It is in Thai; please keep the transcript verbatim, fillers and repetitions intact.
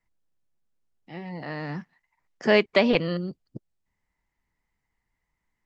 เออเออเคยแต่เห็น